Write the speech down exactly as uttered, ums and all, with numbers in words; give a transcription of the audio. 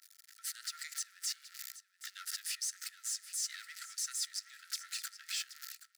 network activity enough to a few seconds, you will see every process using a network connection.